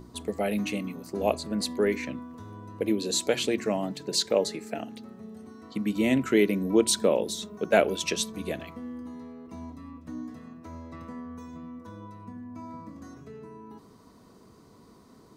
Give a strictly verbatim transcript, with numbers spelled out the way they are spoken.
was providing Jamie with lots of inspiration, but he was especially drawn to the skulls he found. He began creating wood skulls, but that was just the beginning.